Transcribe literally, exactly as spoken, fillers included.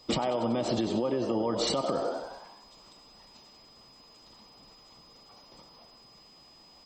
The title of the message is, What is the Lord's Supper?